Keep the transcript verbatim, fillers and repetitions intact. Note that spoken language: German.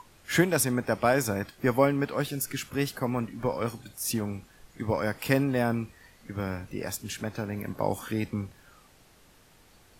Schön, dass ihr mit dabei seid. Wir wollen mit euch ins Gespräch kommen und über eure Beziehung, über euer Kennenlernen, über die ersten Schmetterlinge im Bauch reden